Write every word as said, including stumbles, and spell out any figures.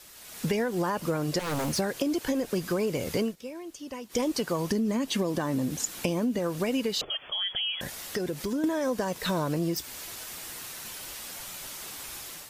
Their lab-grown diamonds are independently graded and guaranteed identical to natural diamonds, and they're ready to ship. Go to Blue Nile dot com and use